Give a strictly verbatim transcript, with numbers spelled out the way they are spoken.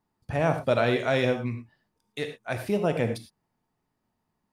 path, but I I am it, I feel like I'm